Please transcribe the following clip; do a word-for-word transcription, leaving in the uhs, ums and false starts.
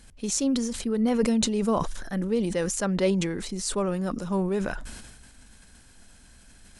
He seemed as if he were never going to leave off, and really there was some danger of his swallowing up the whole river.